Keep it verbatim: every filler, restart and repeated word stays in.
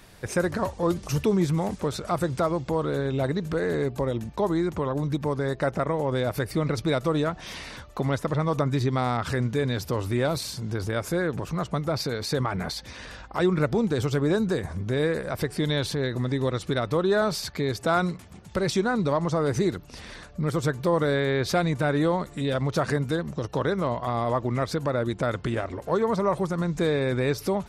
cerca o incluso tú mismo, pues afectado por eh, la gripe, eh, por el COVID, por algún tipo de catarro o de afección respiratoria, como le está pasando a tantísima gente en estos días desde hace pues unas cuantas eh, semanas. Hay un repunte, eso es evidente, de afecciones, eh, como digo, respiratorias que están presionando, vamos a decir, nuestro sector eh, sanitario y a mucha gente pues corriendo a vacunarse para evitar pillarlo. Hoy vamos a hablar justamente de esto